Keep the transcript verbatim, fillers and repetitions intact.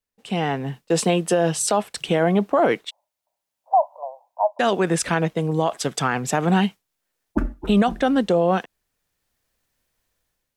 Can. Just needs a soft, caring approach. I've dealt with this kind of thing lots of times, haven't I? He knocked on the door.